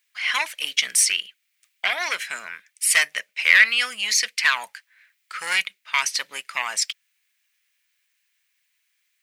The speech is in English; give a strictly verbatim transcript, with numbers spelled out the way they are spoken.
Health Agency, all of whom said that perineal use of talc could possibly cause